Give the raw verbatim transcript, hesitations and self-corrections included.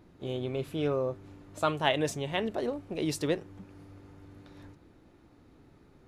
You, you may feel some tightness in your hands, but you'll get used to it.